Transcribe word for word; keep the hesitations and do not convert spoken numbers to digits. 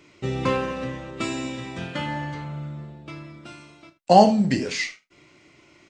on bir